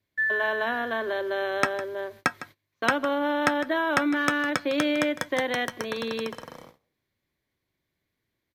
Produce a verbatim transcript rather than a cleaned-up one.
La la la la la la. Szabad a másét szeretni.